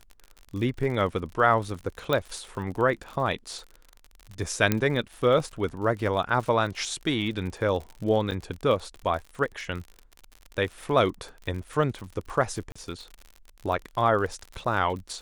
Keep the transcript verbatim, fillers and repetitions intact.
leaping over the brows of the cliffs from great heights, descending at first with regular avalanche speed until, worn into dust by friction, they float in front of the precipices, like irised clouds,